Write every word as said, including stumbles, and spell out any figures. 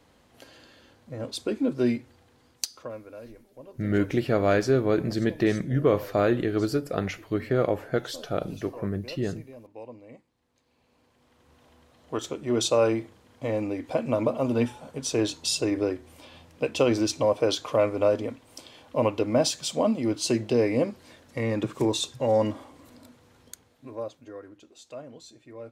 Möglicherweise wollten sie mit dem Überfall ihre Besitzansprüche auf Höxter dokumentieren. U S A and the patent number, underneath it says C V. That tells you this knife has chrome vanadium. On a Damascus one you would see D A M, and of course on the vast majority, which are the stainless, if you open